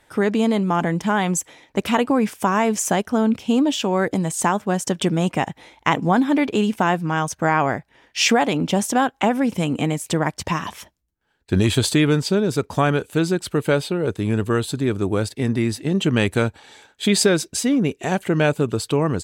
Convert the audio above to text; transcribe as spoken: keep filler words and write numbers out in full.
Caribbean in modern times, the Category five cyclone came ashore in the southwest of Jamaica at one hundred eighty-five miles per hour, shredding just about everything in its direct path. Denisha Stevenson is a climate physics professor at the University of the West Indies in Jamaica. She says seeing the aftermath of the storm is